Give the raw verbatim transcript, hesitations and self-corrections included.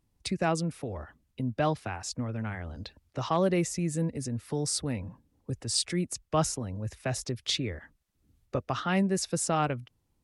two thousand four, in Belfast, Northern Ireland. The holiday season is in full swing, with the streets bustling with festive cheer. But behind this facade of